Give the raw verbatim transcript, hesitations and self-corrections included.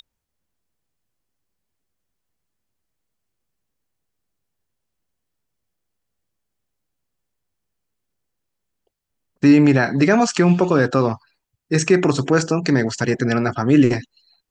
Sí, mira, digamos que un poco de todo. Es que por supuesto que me gustaría tener una familia.